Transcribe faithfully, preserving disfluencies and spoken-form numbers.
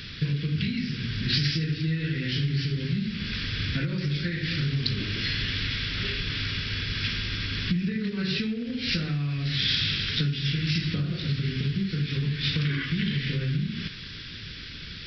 l'entreprise, de chez C F I R et H M S aujourd'hui, alors ça serait extrêmement dommage. Une décoration, ça ça ne se félicite pas, ça ne se félicite pas, ça ne se refuse pas non plus, j'en suis ravi.